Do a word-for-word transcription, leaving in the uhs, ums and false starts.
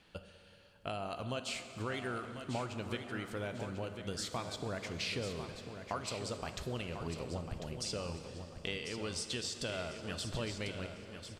Uh, a much greater margin of victory for that than what the final score actually showed. Arkansas was up by twenty, I believe, at one point. So it, it was just uh, you know some plays made like